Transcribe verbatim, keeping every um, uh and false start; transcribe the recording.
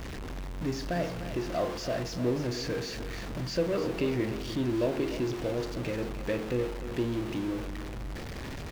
Despite his outsized bonuses, on several occasions he lobbied his boss to get a better pay deal.